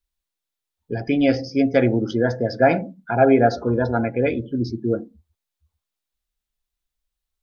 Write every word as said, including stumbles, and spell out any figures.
Latinez zientziari buruz idazteaz gain, arabierazko idazlanak ere itzuli zituen.